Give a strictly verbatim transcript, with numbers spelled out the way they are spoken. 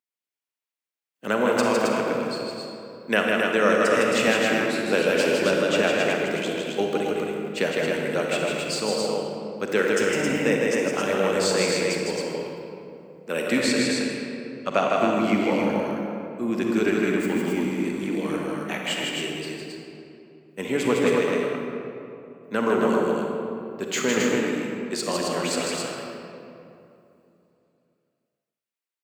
And I want to talk about those. Now, now there are ten chapters, there's actually eleven chapters, there's opening, chapter, introduction, and so on. But there are ten things that I want to say in this book, that I do say, about who you are, who the good and beautiful you that you are actually is. And here's what they are. Number one, the Trinity is on your side.